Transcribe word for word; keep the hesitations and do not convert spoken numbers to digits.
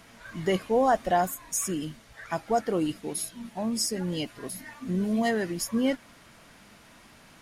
Dejó tras sí a cuatro hijos, once nietos, nueve bisnietos